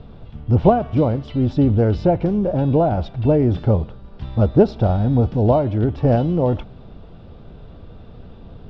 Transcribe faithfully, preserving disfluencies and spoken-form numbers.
The flap joints received their second and last glaze coat, but this time with the larger ten or